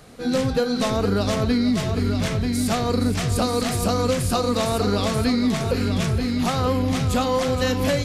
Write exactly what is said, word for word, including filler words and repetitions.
لو دلبر علی سر سر سر سرور علی هم جان